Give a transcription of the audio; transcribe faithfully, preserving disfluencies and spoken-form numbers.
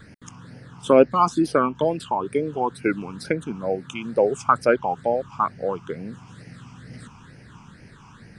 在巴士上剛才經過屯門青田路見到發仔哥哥拍外景